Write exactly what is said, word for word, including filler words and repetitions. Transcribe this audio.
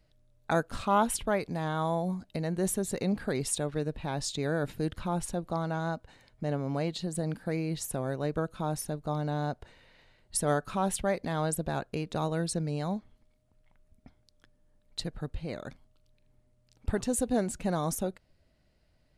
Our cost right now, and this has increased over the past year, our food costs have gone up, minimum wage has increased, so our labor costs have gone up. So our cost right now is about eight dollars a meal to prepare. Participants can also